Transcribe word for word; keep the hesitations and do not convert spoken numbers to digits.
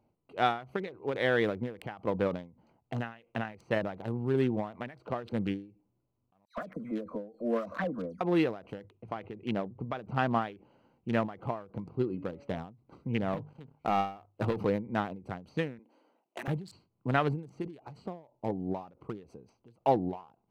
uh, I forget what area, like near the Capitol building. And I and I said, like, I really want, my next car is going to be an electric vehicle or a hybrid. Probably electric, if I could, you know, by the time I, you know, my car completely breaks down, you know, uh, hopefully not anytime soon. And I just, when I was in the city, I saw a lot of Priuses, just a lot.